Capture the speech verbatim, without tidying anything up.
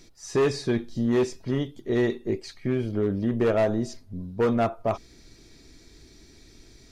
C'est ce qui explique et excuse le libéralisme bonapartiste.